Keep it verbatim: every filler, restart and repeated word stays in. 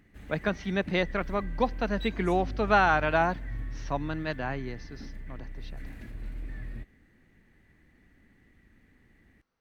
Og jeg kan si med Peter at det var godt at jeg fikk lov til å være der sammen med deg, Jesus, når dette skjedde.